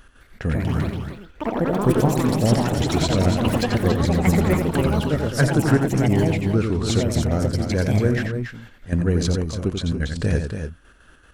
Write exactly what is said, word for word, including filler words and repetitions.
Drink. As the drifting years belittle certain gods' exaggeration and raise up eclipsing their dead,